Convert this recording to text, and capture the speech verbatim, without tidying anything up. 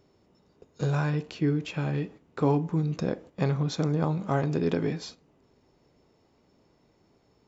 Lai Kew Chai, Goh Boon Teck, and Hossan Leong are in the database.